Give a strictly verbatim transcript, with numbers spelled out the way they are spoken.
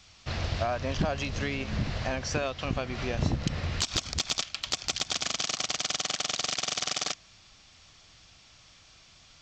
Uh, Dangerous Power G three and Excel twenty-five B P S.